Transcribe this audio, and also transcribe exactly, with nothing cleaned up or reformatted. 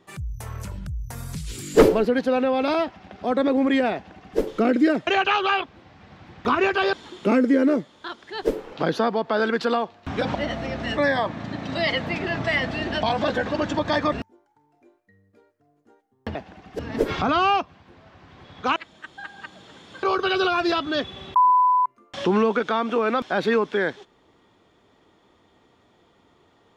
Mercedes चलाने वाला auto में घूम रही है। काट दिया, गाड़ी हटाइए, काट दिया ना भाई साहब। आप पैदल भी चलाओ, झटको में चुपक काय को। हेलो, रोड पे कैसे लगा दिया आपने? तुम लोग के काम जो है ना ऐसे ही होते हैं।